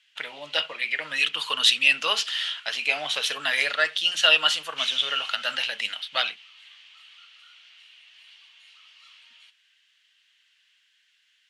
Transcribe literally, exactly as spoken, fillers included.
preguntas porque quiero medir tus conocimientos, así que vamos a hacer una guerra. ¿Quién sabe más información sobre los cantantes latinos? Vale.